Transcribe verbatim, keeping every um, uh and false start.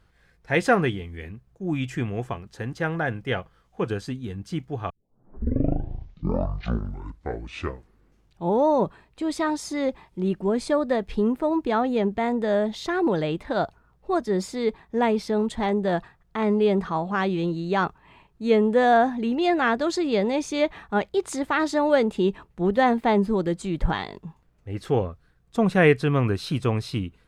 台上的演员故意去模仿陈腔滥调，或者是演技不好，观众来爆笑。哦，就像是李国修的屏风表演般的《沙姆雷特》，或者是赖声川的《暗恋桃花源》一样，演的里面啊都是演那些呃一直发生问题、不断犯错的剧团。没错，《仲夏夜之梦》的戏中戏